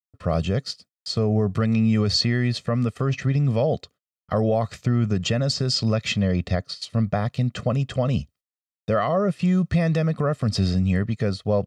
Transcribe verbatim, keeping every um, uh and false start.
projects, so we're bringing you a series from the First Reading Vault, our walk through the Genesis lectionary texts from back in twenty twenty. There are a few pandemic references in here because, well,